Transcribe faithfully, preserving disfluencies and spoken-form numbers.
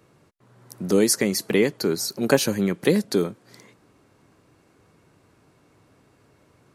Dois cães pretos? um cachorrinho preto?